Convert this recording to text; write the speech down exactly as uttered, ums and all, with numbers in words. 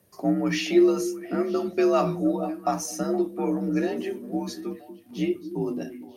com mochilas andam pela rua passando por um grande busto de Buda.